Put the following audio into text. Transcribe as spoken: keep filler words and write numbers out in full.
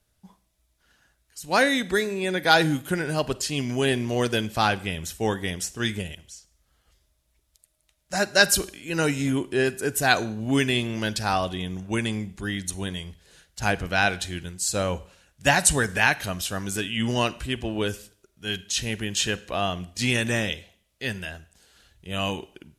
Because why are you bringing in a guy who couldn't help a team win more than five games, four games, three games? That that's you know you it, it's that winning mentality, and winning breeds winning type of attitude, and so that's where that comes from. Is that you want people with the championship um, D N A in them? You know,